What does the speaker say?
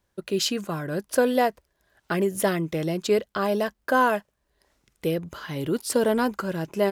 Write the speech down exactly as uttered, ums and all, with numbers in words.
केशी वाडत चल्ल्यात आनी जाण्टेल्यांचेर आयला काळ, ते भायरूच सरनात घरांतल्यान.